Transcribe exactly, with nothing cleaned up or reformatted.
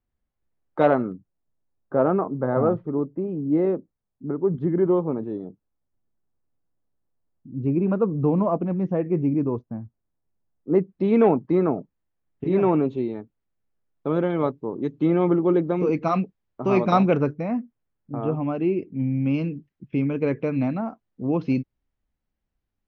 करण। करण, वैभव, हाँ। श्रुति, ये बिल्कुल जिगरी दोस्त होने चाहिए। जिगरी मतलब दोनों अपने अपनी साइड के जिगरी दोस्त हैं। नहीं, तीनों तीनों ठीक तीनों है। होने चाहिए। समझ रहे हो मेरी बात को, ये तीनों बिल्कुल एकदम। तो एक काम तो हाँ एक काम बताओ। कर सकते हैं। जो हाँ। हमारी मेन फीमेल कैरेक्टर है ना, वो सीधा